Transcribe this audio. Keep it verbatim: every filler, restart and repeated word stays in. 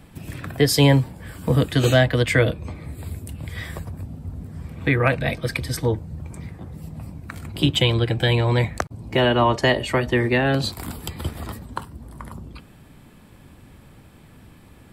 This end will hook to the back of the truck. Be right back. Let's get this little keychain looking thing on there. Got it all attached right there, guys.